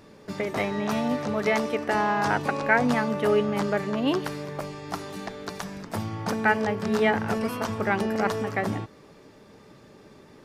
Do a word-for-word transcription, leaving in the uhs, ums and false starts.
Seperti ini, kemudian kita tekan yang join member nih, tekan lagi ya, bisa kurang keras nekannya.